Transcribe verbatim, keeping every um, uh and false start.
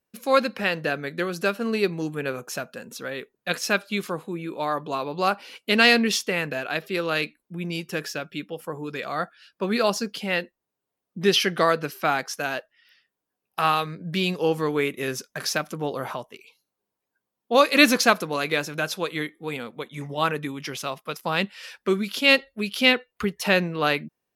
before the pandemic, there was definitely a movement of acceptance, right? Accept you for who you are, blah, blah, blah. And I understand that. I feel like we need to accept people for who they are, but we also can't disregard the facts that um, being overweight is acceptable or healthy. Well, it is acceptable, I guess, if that's what you're, well, you know, what you want to do with yourself, but fine. But we can't, we can't pretend like